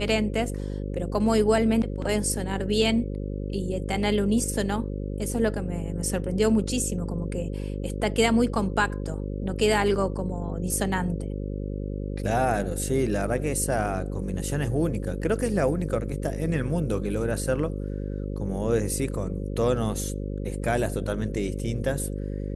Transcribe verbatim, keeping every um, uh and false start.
diferentes, pero cómo igualmente pueden sonar bien y tan al unísono. Eso es lo que me, me sorprendió muchísimo, como que está, queda muy compacto, no queda algo como disonante. Claro, sí, la verdad que esa combinación es única. Creo que es la única orquesta en el mundo que logra hacerlo, como vos decís, con tonos, escalas totalmente distintas.